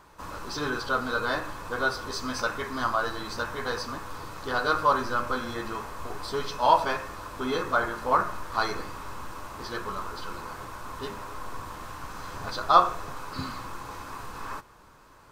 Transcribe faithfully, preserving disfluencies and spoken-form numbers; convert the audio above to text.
इसलिए रजिस्टर आपने लगाया, बिकॉज इसमें सर्किट में हमारे जो ये सर्किट है इसमें कि अगर फॉर एग्जांपल ये जो स्विच ऑफ है तो ये बाय डिफ़ॉल्ट हाई रहे, इसलिए पुल अप रजिस्टर लगाया। ठीक, अच्छा अब